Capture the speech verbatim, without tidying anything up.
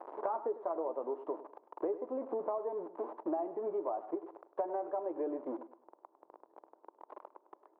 कहां से स्टार्ट हुआ था दोस्तों? बेसिकली दो हज़ार उन्नीस की बात थी, कर्नाटका में एक रैली थी